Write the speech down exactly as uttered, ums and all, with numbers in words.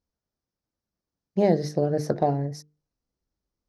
Yeah, just a lot of supplies.